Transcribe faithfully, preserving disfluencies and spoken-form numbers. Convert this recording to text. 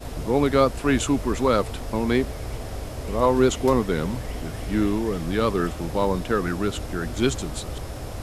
We've only got three supers left, Pony, but I'll risk one of them if you and the others will voluntarily risk your existences.